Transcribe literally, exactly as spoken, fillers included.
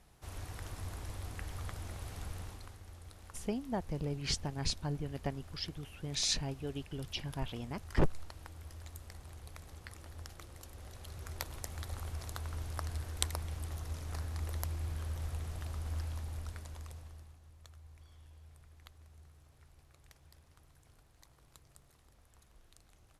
Zein da telebistan aspaldi honetan ikusi duzuen saiorik lotsagarrienak?